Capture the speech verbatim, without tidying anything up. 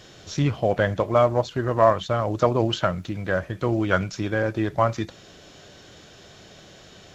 斯河病毒啦 Ross River Virus 喺澳洲都好常見嘅，亦都會引致呢一啲關節